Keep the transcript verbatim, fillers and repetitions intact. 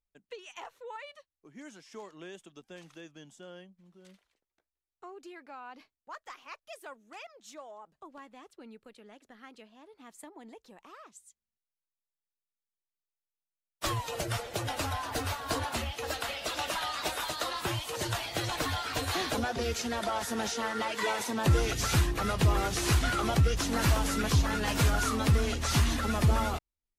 The F-word? Well, here's a short list of the things they've been saying, okay? Oh, dear God. What the heck is a rim job? Oh, why, that's when you put your legs behind your head and have someone lick your ass. I'm a bitch and a boss, I'ma shine like glass. I'm a bitch, I'm a boss. I'm a bitch and a boss, I'ma shine like glass. I'm a bitch, I'm a boss.